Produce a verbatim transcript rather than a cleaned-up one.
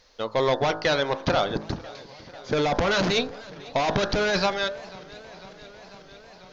No, con lo cual que ha demostrado. Ya está. Se la pone así. ¿Os ha puesto en el examen?